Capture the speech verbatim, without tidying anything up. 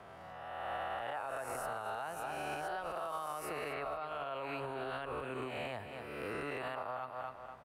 abad kesebelas Islam pertama masuk ke Jepang melalui hubungan penduduknya dengan orang-orang